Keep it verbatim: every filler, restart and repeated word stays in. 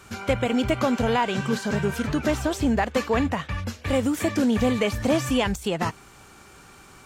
Te permite controlar e incluso reducir tu peso sin darte cuenta. Reduce tu nivel de estrés y ansiedad.